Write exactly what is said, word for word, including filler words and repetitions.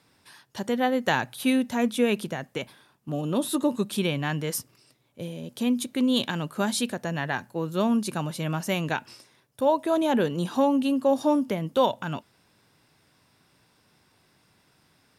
建てられた旧台中駅だってものすごく綺麗なんです。えー、建築にあの詳しい方ならご存知かもしれませんが、東京にある日本銀行本店とあの